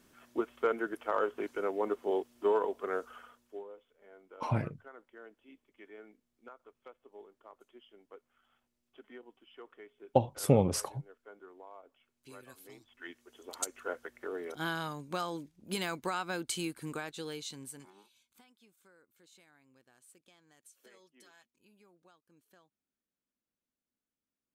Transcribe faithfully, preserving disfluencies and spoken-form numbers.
with Fender guitars. They've been a wonderful door opener for us, and uh, we're kind of guaranteed to get in, not the festival in competition, but to be able to showcase it oh, in their Fender Lodge. Beautiful. Right on Main Street, which is a high traffic area. Oh, well, you know, bravo to you. Congratulations. And mm-hmm. thank you for, for sharing with us. Again, that's Phil. You. Dot, you're welcome, Phil.